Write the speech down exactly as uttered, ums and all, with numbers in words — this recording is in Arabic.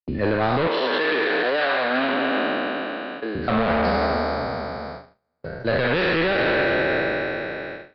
اللي ما عندوش أموات، لكن غير كده